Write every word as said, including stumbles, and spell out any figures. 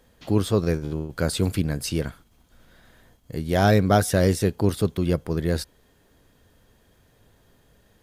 curso de educación financiera. Ya en base a ese curso tú ya podrías